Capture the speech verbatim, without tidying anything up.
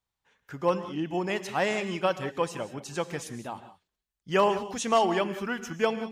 그건 일본의 자해행위가 될 것이라고 지적했습니다. 이어 후쿠시마 오염수를 주변국